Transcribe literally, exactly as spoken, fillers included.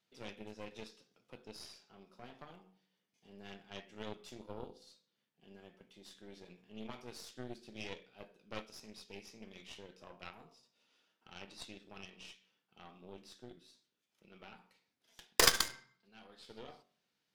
So what I did is I just put this um, clamp on, and then I drilled two holes, and then I put two screws in. And you want the screws to be at about the same spacing to make sure it's all balanced. Uh, I just used one inch um, wood screws from the back, and that works really well.